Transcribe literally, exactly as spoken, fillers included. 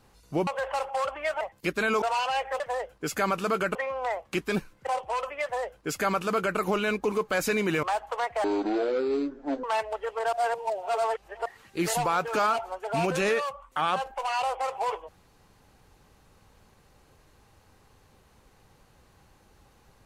वो सर फोड़ दिए थे। कितने लोग थे? इसका मतलब है गटर में कितने सर फोड़ दिए थे। इसका मतलब है गटर खोलने उनको, उनको पैसे नहीं मिले। मैं तुम्हें क्या मैं मुझे मेरा इस बात का मुझे आप तुम्हारा सर फोड़ दूं।